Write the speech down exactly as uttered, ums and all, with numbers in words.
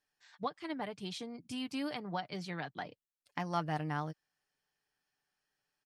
What kind of meditation do you do and what is your red light? I love that analogy.